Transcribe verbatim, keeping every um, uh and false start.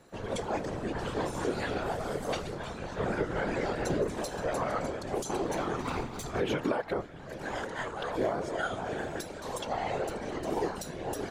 Is it lekker? Ja.